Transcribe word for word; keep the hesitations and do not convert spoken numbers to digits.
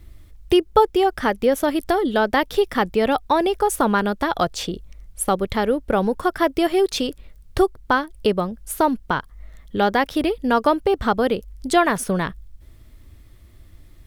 ତିବ୍ବତୀୟ ଖାଦ୍ୟ ସହିତ ଲଦାଖୀ ଖାଦ୍ୟର ଅନେକ ସମାନତା ଅଛି, ସବୁଠାରୁ ପ୍ରମୁଖ ଖାଦ୍ୟ ହେଉଛି ଥୁକ୍‌ପା ଏବଂ ସମ୍ପା, ଲଦାଖୀରେ ନଗମ୍ପେ ଭାବରେ ଜଣାଶୁଣା ।